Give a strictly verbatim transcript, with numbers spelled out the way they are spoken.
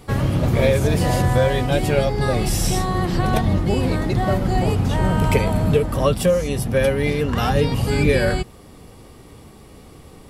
Okay, this is a very natural place. Okay, the culture is very live here.